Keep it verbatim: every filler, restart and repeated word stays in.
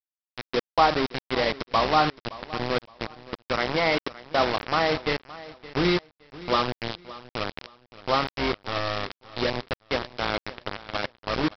падаете, теряете баланс, роняете, да, ломаете, вы план, план, план, я не совсем знаю, как это по-русски,